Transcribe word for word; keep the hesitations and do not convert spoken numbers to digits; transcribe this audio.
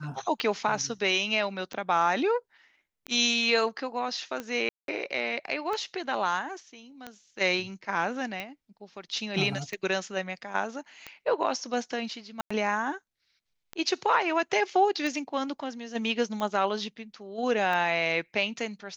Ah, o que eu faço bem é o meu trabalho e o que eu gosto de fazer é, eu gosto de pedalar, sim, mas é em casa, né? Um confortinho ali na aham. segurança da minha casa. Eu gosto bastante de malhar. E tipo, ah, eu até vou de vez em quando com as minhas amigas numas aulas de pintura, é, paint and